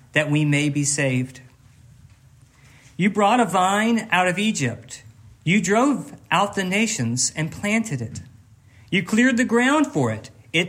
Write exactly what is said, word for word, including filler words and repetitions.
that we may be saved. You brought a vine out of Egypt. You drove out the nations and planted it. You cleared the ground for it. It